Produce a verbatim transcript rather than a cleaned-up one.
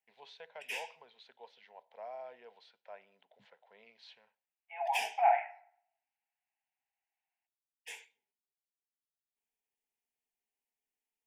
E você é carioca, mas você gosta de uma praia? Você tá indo com frequência? Eu amo praia.